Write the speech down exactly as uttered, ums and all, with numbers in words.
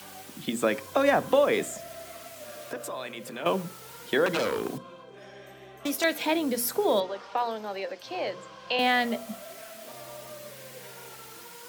he's like, oh yeah, boys. That's all I need to know. Here I go. He starts heading to school, like following all the other kids. And